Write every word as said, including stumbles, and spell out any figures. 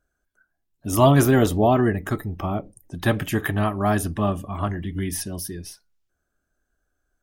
As long as there is water in a cooking pot, the temperature cannot rise above one hundred degrees Celsius.